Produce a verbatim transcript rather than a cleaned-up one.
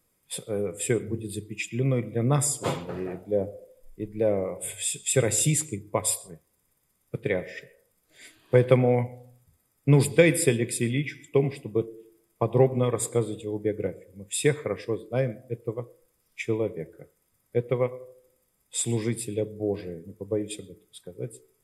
все будет запечатлено и для нас с вами, и для, и для всероссийской паствы патриаршей. Поэтому нуждается Алексей Ильич в том, чтобы подробно рассказывать его биографию. Мы все хорошо знаем этого человека, этого служителя Божия, не побоюсь об этом сказать,